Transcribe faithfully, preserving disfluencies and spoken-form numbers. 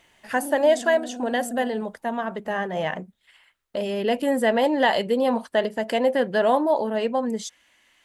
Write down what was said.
حاسة ان هي شوية مش مناسبة للمجتمع بتاعنا يعني. إيه، لكن زمان لا، الدنيا مختلفة، كانت الدراما قريبة من الشعب.